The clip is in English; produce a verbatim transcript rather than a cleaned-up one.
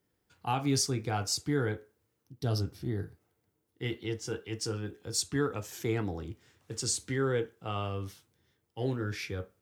Obviously, God's spirit doesn't fear. It, it's a it's a, a spirit of family. It's a spirit of ownership